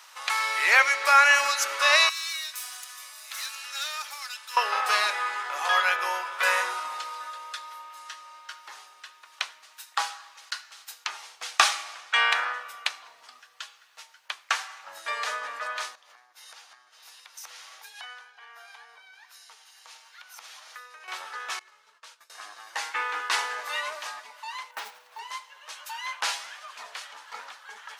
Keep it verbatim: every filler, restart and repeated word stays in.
Everybody was playing in the heart of go back, the heart of go back.